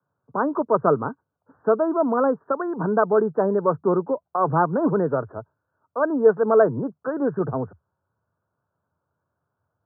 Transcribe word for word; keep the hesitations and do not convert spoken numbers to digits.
तपाईको पसलमा सदैव मलाई सबैभन्दा बढी चाहिने वस्तुहरूको अभाव नै हुने गर्छ अनि यसले मलाई निकै रिस उठाउँछ।